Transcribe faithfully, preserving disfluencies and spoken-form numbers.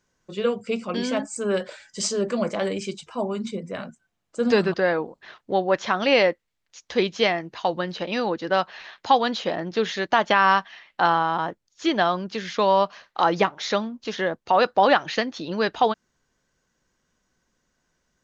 我觉得我可以考虑下嗯。次就是跟我家人一起去泡温泉这样子，真的很好。对对对，我我强烈推荐泡温泉，因为我觉得泡温泉就是大家呃既能就是说呃养生，就是保保养身体，因为泡温